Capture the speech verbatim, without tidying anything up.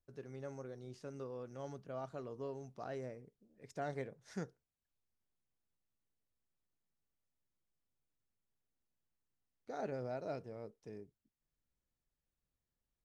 terminamos organizando, no vamos a trabajar los dos en un país eh, extranjero. Claro, es verdad, te, va- te-